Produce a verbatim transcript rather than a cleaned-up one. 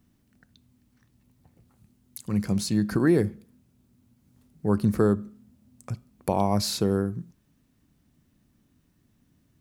When it comes to your career, working for a boss or